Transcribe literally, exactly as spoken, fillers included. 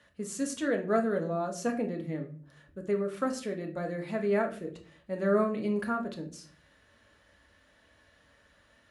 His sister and brother-in-law seconded him, but they were frustrated by their heavy outfit and their own incompetence.